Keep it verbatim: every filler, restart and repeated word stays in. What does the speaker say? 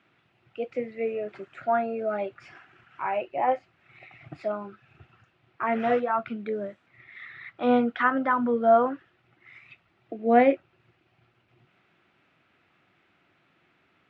get this video to twenty likes. Alright guys, so I know y'all can do it. And comment down below what